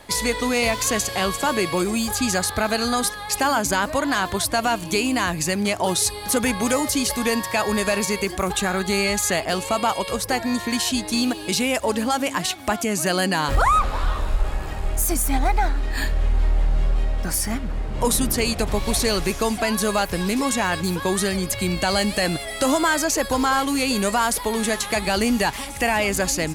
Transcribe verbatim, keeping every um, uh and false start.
Vysvětluje, jak se z Elfaby bojující za spravedlnost stala záporná postava v dějinách země Oz. Coby budoucí studentka univerzity pro čaroděje se Elfaba od ostatních liší tím, že je od hlavy až k patě zelená. Jsi zelená? To jsem. Osud se jí to pokusil vykompenzovat mimořádným kouzelnickým talentem. Toho má zase pomálu její nová spolužačka Galinda, která je zase